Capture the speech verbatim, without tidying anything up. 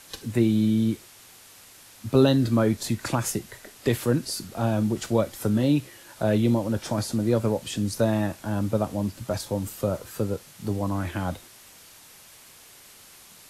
the blend mode to classic difference, um, which worked for me. Uh, you might want to try some of the other options there, um, but that one's the best one for, for the, the one I had.